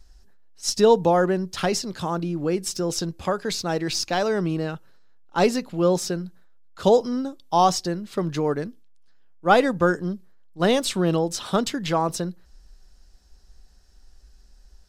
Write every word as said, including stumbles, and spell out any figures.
Still Barban, Tyson Conde, Wade Stilson, Parker Snyder, Skylar Amina, Isaac Wilson, Colton Austin from Jordan, Ryder Burton, Lance Reynolds, Hunter Johnson,